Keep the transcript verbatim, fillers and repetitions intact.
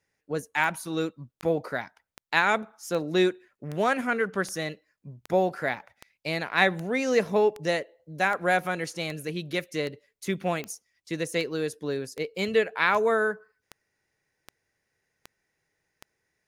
was absolute bullcrap. Absolute one hundred percent bullcrap. And I really hope that that ref understands that he gifted two points to the Saint Louis Blues. It ended our